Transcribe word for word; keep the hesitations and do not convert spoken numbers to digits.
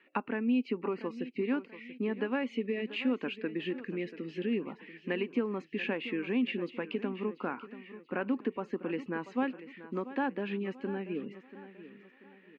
Опрометью бросился вперед, не отдавая себе отчета, что бежит к месту взрыва, налетел на спешащую женщину с пакетом в руках. Продукты посыпались на асфальт, но та даже не остановилась.